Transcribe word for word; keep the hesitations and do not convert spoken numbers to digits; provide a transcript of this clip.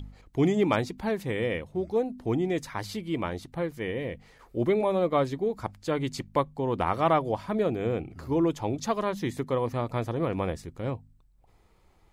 본인이 만 열여덟 세에 혹은 본인의 자식이 만 열여덟 세에 오백만 원을 가지고 갑자기 집 밖으로 나가라고 하면은 그걸로 정착을 할 수 있을 거라고 생각하는 사람이 얼마나 있을까요?